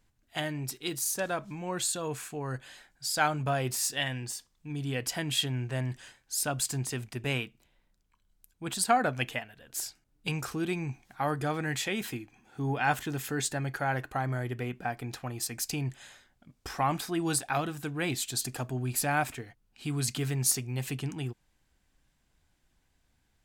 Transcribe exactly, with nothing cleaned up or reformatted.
And it's set up more so for sound bites and media attention than substantive debate, which is hard on the candidates, including our Governor Chafee, who, after the first Democratic primary debate back in twenty sixteen, promptly was out of the race just a couple weeks after. He was given significantly